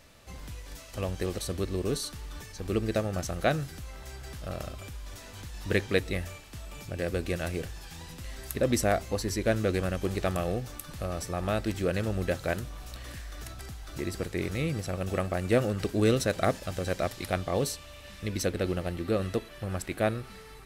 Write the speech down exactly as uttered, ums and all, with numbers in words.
long tail tersebut lurus sebelum kita memasangkan uh, brake plate-nya pada bagian akhir. Kita bisa posisikan bagaimanapun kita mau uh, selama tujuannya memudahkan. Jadi seperti ini, misalkan kurang panjang untuk wheel setup atau setup ikan paus, ini bisa kita gunakan juga untuk memastikan